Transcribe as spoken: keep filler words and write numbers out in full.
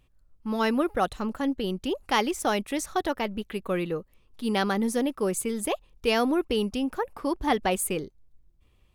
মই মোৰ প্ৰথমখন পেইণ্টিং কালি ছয়ত্ৰিছ শ টকাত বিক্ৰী কৰিলোঁ। কিনা মানুহজনে কৈছিল যে তেওঁ মোৰ পেইণ্টিংখন খুব ভাল পাইছিল!